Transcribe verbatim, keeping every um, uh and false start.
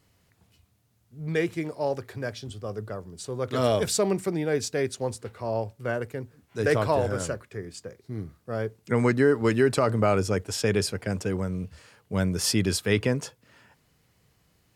making all the connections with other governments. So look, if, oh. if someone from the United States wants to call Vatican, they, they call the Secretary of State, hmm. right? And what you're what you're talking about is like the sedis vacante when when the seat is vacant.